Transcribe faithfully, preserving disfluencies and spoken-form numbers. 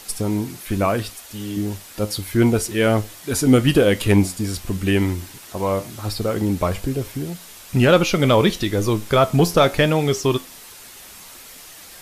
dann vielleicht die dazu führen, dass er es immer wieder erkennt, dieses Problem. Aber hast du da irgendwie ein Beispiel dafür? Ja, da bist du schon genau richtig. Also gerade Mustererkennung ist so